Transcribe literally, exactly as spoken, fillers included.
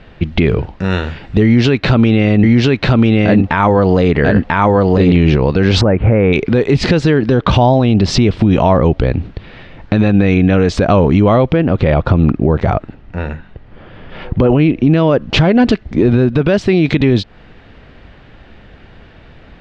do. Mm. They're usually coming in. They're usually coming in an hour later, an hour later than usual. They're just like, hey, it's because they're they're calling to see if we are open, and then they notice that, oh, you are open. Okay, I'll come work out. Mm. But when you, you know what, try not to. The the best thing you could do is